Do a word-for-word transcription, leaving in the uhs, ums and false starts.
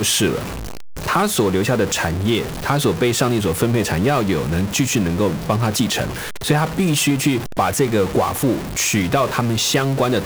是了。他所留下的产业，他所被上帝所分配产业要有能继续能够帮他继承，所以他必须去把这个寡妇娶到他们相关的